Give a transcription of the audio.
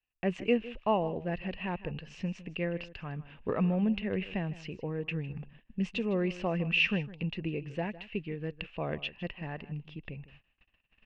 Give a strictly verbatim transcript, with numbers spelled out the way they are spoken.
as if all that had happened since the garret time were a momentary fancy or a dream. Mister Lorry saw him shrink into the exact figure that Defarge had had in keeping.